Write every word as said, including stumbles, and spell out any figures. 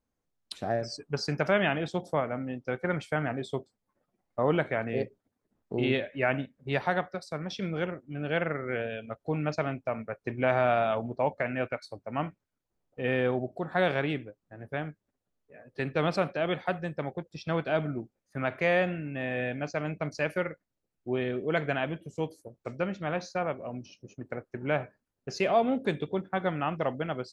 مش عارف. بس, بس انت فاهم يعني ايه صدفه؟ لما انت كده مش فاهم يعني ايه صدفه. هقول لك يعني ايه. ايه؟ قول. هي يعني هي حاجه بتحصل ماشي من غير من غير آه، ما تكون مثلا انت مرتب لها او متوقع ان هي تحصل، تمام. آه، وبتكون حاجه غريبه، يعني فاهم. يعني انت مثلا تقابل حد انت ما كنتش ناوي تقابله في مكان، آه، مثلا انت مسافر، ويقول لك ده انا قابلته صدفه. طب ده مش ملهاش سبب او مش مش مترتب لها. بس هي اه ممكن تكون حاجه من عند ربنا، بس